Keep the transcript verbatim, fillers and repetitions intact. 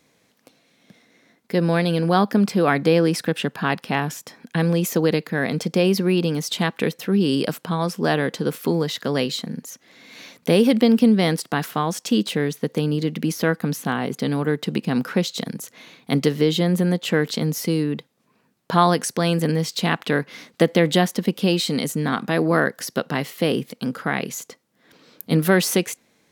Good morning and welcome to our Daily Scripture Podcast. I'm Lisa Whitaker, and today's reading is chapter three of Paul's letter to the foolish Galatians. They had been convinced by false teachers that they needed to be circumcised in order to become Christians, and divisions in the church ensued. Paul explains in this chapter that their justification is not by works, but by faith in Christ. In verse six,